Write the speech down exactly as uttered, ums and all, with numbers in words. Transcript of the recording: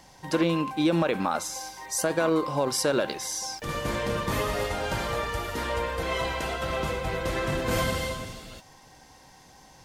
dring iyo marimas sagal wholesalers.